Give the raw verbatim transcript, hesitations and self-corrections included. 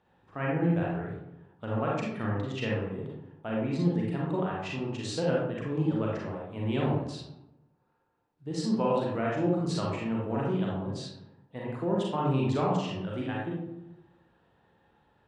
Primary battery. An electric current is generated by reason of the chemical action which is set up between the electrolyte and the elements. This involves a gradual consumption of one of the elements and a corresponding exhaustion of the active